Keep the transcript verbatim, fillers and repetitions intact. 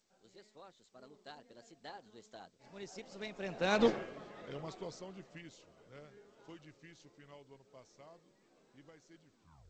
Os esforços para lutar pelas cidades do estado. Os municípios vêm enfrentando... É uma situação difícil, né? Foi difícil o final do ano passado e vai ser difícil.